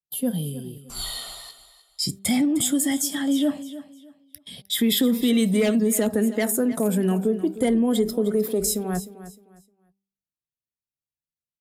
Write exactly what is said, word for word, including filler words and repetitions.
et... J'ai tellement de choses à dire à les gens. Je fais chauffer les D M de certaines personnes quand je n'en peux plus tellement j'ai trop de réflexions à faire.